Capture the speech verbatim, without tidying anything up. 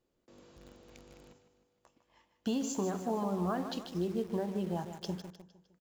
Песня «О мой мальчик едет на девятке».